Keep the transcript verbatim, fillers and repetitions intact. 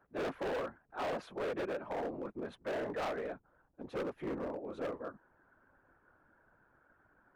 Therefore, Alice waited at home with Miss Berengaria until the funeral was over.